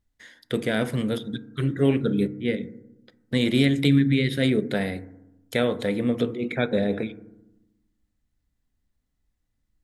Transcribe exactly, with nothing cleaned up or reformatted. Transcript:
तो क्या है, फंगस कंट्रोल कर लेती है। नहीं, रियलिटी में भी ऐसा ही होता है। क्या होता है कि मतलब देखा गया है कहीं।